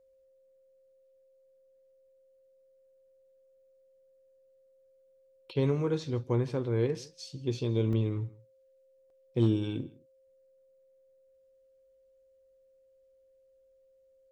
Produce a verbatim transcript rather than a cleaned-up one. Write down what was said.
¿Qué número si lo pones al revés sigue siendo el mismo? El